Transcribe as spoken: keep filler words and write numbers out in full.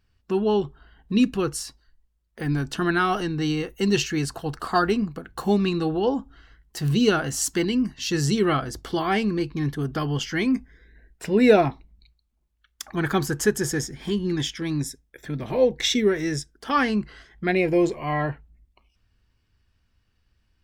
The wool niputz and the terminal in the industry is called carding, but combing the wool. Tvia is spinning. Shazira is plying, making it into a double string. Tlia, when it comes to tzitzis, is hanging the strings through the hole. Kshira is tying. Many of those are